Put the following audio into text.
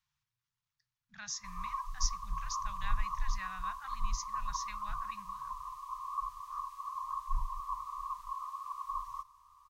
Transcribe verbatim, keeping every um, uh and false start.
Recentment ha sigut restaurada i traslladada a l'inici de la seua avinguda.